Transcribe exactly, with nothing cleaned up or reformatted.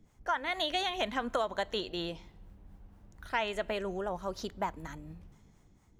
ก่อนหน้านี้ก็ยังเห็นทำตัวปกติดีใครจะไปรู้หรอเขาคิดแบบนั้น